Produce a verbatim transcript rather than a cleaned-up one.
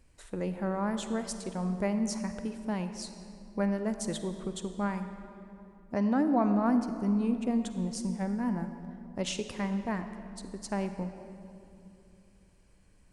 Thoughtfully her eyes rested on Ben's happy face when the letters were put away, and no one minded the new gentleness in her manner as she came back to the table.